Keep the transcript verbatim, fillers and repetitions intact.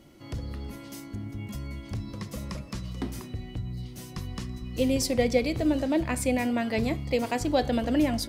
Ini sudah jadi teman-teman asinan mangganya. Terima kasih buat teman-teman yang sudah